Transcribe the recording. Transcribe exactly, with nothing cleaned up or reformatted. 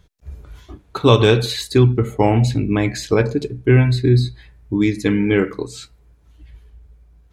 Claudette still performs and makes selected appearances with The Miracles.